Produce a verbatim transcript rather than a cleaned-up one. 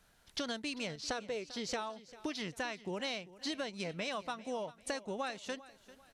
就能避免扇贝滞销。不止在国内，日本也没有放过，在国外宣。